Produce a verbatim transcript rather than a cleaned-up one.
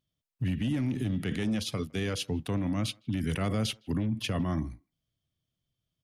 Vivían en pequeñas aldeas autónomas lideradas por un chamán.